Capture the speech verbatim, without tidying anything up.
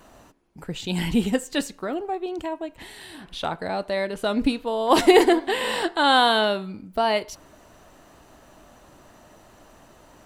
Christianity has just grown by being Catholic. Shocker out there to some people. um, but